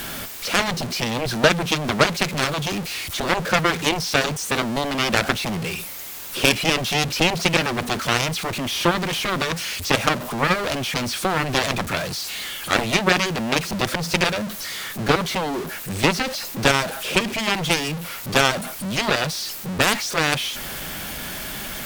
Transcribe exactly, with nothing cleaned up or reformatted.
Talented teams leveraging the right technology to uncover insights that illuminate opportunity. K P M G teams together with their clients, working shoulder to shoulder to help grow and transform their enterprise. Are you ready to make the difference together? Go to visit.kpmg.us backslash